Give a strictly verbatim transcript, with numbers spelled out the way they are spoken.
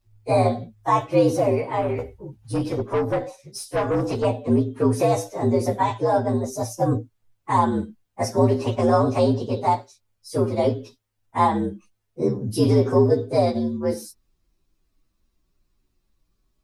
the factories are, are due to COVID, struggle to get the meat processed, and there's a backlog in the system. Um, it's going to take a long time to get that sorted out. Um, due to the COVID, there was